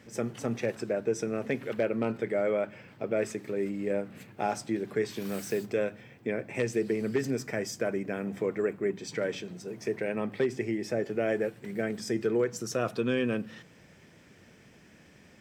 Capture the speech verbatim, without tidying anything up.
some some chats about this, and I think about a month ago uh, I basically uh, asked you the question, and I said, uh, you know, has there been a business case study done for direct registrations, et cetera? And I'm pleased to hear you say today that you're going to see Deloitte's this afternoon, and